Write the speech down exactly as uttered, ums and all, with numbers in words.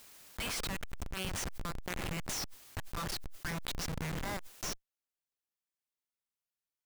These check the speeds on their hits, and lost branches in their heads.